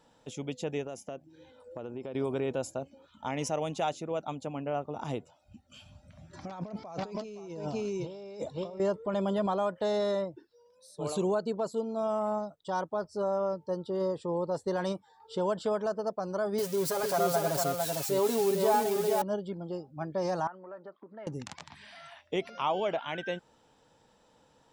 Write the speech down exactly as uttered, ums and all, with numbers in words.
शुभेच्छा देत असतात, पदाधिकारी वगैरे येत असतात आणि सर्वांचे आशीर्वाद आमच्या मंडळाला आहेत. पण आपण पाहतोय की की अविरतपणे म्हणजे मला वाटतं सुरुवातीपासून चार पाच त्यांचे शो होत असतील आणि शेवट शेवटला तर पंधरा वीस दिवसाला करायला लागत असेल. एवढी ऊर्जा आणि एवढी एनर्जी म्हणजे म्हणता या लहान मुलांच्यात कुठं येते? एक आवड आणि त्यांची